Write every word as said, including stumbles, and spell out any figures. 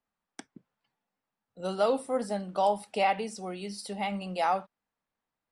The loafers and golf caddies were used to hanging out